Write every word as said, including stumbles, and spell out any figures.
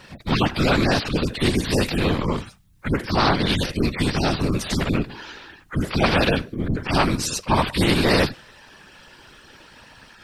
Dr. Nesbitt, chief executive of Climate in two thousand seven, who had becomes after he left.